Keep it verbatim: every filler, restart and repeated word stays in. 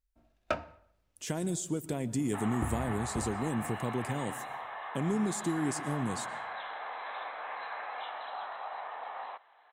China's swift I D of a new virus is a win for public health. A new mysterious illness